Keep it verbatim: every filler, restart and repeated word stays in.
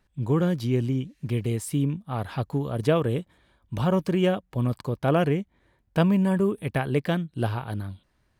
ᱜᱚᱲᱟ ᱡᱤᱭᱟᱹᱞᱤ, ᱜᱮᱰᱮ, ᱥᱤᱢ ᱟᱨ ᱦᱟᱹᱠᱩ ᱟᱨᱡᱟᱣ ᱨᱮ ᱵᱷᱟᱨᱚᱛ ᱨᱮᱭᱟᱜ ᱯᱚᱱᱚᱛ ᱠᱚ ᱛᱟᱞᱟᱨᱮ ᱛᱟᱹᱢᱤᱞᱱᱟᱹᱲᱩ ᱮᱴᱟᱜ ᱞᱮᱠᱟᱱ ᱞᱟᱦᱟ ᱟᱱᱟᱜ ᱾